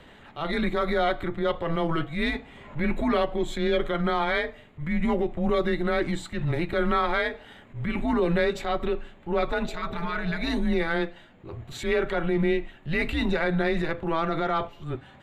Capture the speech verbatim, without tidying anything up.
आगे लिखा गया है कृपया पन्ना उलटिए। बिल्कुल आपको शेयर करना है, वीडियो को पूरा देखना है, स्किप नहीं करना है। बिल्कुल नए छात्र पुरातन छात्र हमारे लगे हुए हैं शेयर करने में, लेकिन जो है नए जो है पुरान अगर आप